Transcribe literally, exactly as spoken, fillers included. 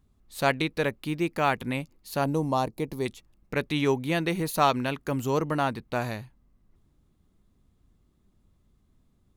ਸਾਡੀ ਤਰੱਕੀ ਦੀ ਘਾਟ ਨੇ ਸਾਨੂੰ ਮਾਰਕੀਟ ਵਿੱਚ ਪ੍ਰਤੀਯੋਗੀਆਂ ਦੇ ਹਿਸਾਬ ਨਾਲ ਕਮਜ਼ੋਰ ਬਣਾ ਦਿੱਤਾ ਹੈ।